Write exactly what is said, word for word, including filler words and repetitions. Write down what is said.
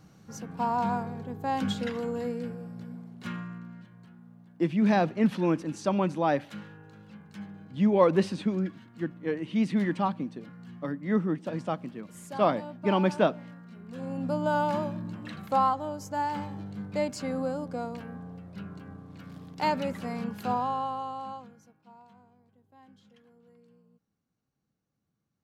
apart eventually. If you have influence in someone's life, you are, this is who you're, he's who you're talking to, or you're who he's talking to. Sorry, get all mixed up. The moon below follows that, they too will go. Everything falls.